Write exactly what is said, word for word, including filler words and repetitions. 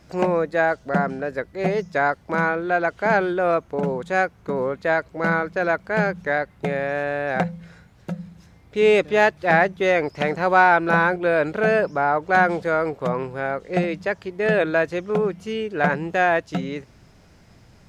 งูจักบามนะจักเอจักมาละละกะโลปูจักกูจักมาจะละกะกักเงพี่พยัดจ่าแจงแทงทวามล้างเลือนเร่อบ่าวกลางช่องของหักเอจักคิดเดินละใช้บูชีหลันตาจี